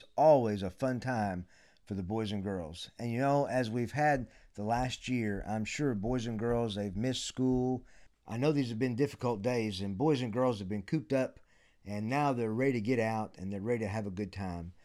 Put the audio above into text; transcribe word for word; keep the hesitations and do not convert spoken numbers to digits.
It's always a fun time for the boys and girls. And, you know, as we've had the last year, I'm sure boys and girls, they've missed school. I know these have been difficult days, and boys and girls have been cooped up, and now they're ready to get out, and they're ready to have a good time.